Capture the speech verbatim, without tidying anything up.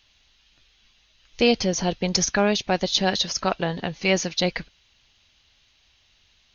Theatres had been discouraged by the Church of Scotland and fears of Jacob.